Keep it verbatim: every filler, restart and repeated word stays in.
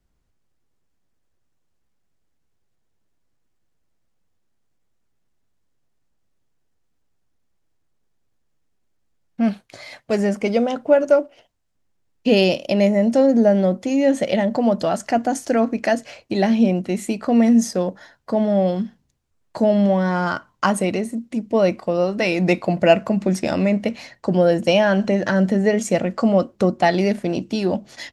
Mm, Pues es que yo me acuerdo que en ese entonces las noticias eran como todas catastróficas y la gente sí comenzó como, como a hacer ese tipo de cosas de, de comprar compulsivamente como desde antes, antes del cierre como total y definitivo.